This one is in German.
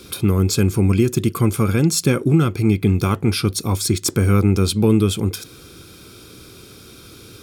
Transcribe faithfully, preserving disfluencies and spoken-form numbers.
zweitausendneunzehn formulierte die Konferenz der unabhängigen Datenschutzaufsichtsbehörden des Bundes und